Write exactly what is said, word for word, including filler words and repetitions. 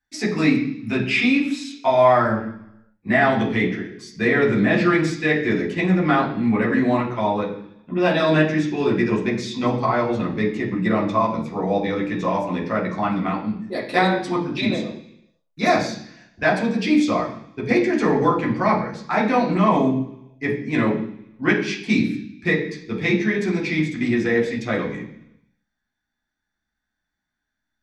Basically, the Chiefs are now the Patriots. They are the measuring stick. They're the king of the mountain, whatever you want to call it. Remember that in elementary school? There'd be those big snow piles, and a big kid would get on top and throw all the other kids off when they tried to climb the mountain. Yeah, that's what the Chiefs are. Yes, that's what the Chiefs are. The Patriots are a work in progress. I don't know if, you know, Rich Keefe picked the Patriots and the Chiefs to be his A F C title game.